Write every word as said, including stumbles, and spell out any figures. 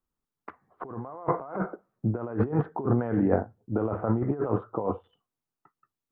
Formava part de la gens Cornèlia, de la família dels Cos.